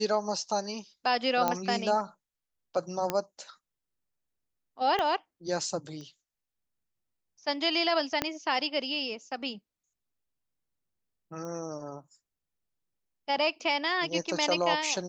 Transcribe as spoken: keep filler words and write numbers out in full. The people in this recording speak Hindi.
बाजीराव मस्तानी, बाजीराव मस्तानी। रामलीला, पद्मावत, और और या सभी। संजय लीला बलसानी से सारी करिए ये सभी। हाँ। करेक्ट है ना, ये क्योंकि तो मैंने चलो कहा। ऑप्शन